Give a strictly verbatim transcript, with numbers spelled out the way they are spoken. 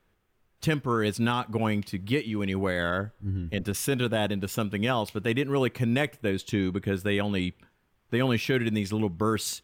temper is not going to get you anywhere, mm-hmm. and to center that into something else. But they didn't really connect those two because they only they only showed it in these little bursts